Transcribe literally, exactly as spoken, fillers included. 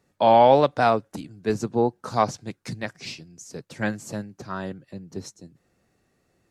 all about the invisible cosmic connections that transcend time and distance.